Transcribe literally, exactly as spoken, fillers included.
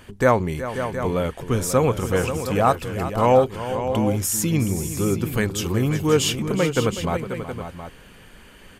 Tell-me, pela cooperação através do teatro em prol do ensino de diferentes línguas e também da matemática.